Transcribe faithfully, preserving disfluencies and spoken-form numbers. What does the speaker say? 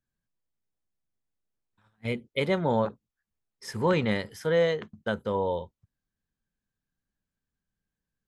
え、え、でも、すごいね。それだと、